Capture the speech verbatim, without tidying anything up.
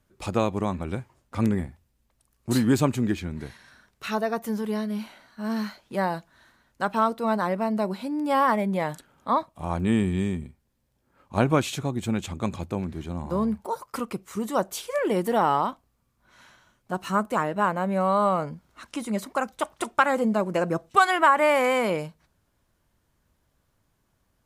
바다 보러 안 갈래? 강릉에. 우리 외삼촌 계시는데. 바다 같은 소리 하네. 아, 야, 나 방학 동안 알바한다고 했냐 안 했냐? 어? 아니, 알바 시작하기 전에 잠깐 갔다 오면 되잖아. 넌 꼭 그렇게 부르주아 티를 내더라. 나 방학 때 알바 안 하면 학기 중에 손가락 쪽쪽 빨아야 된다고 내가 몇 번을 말해.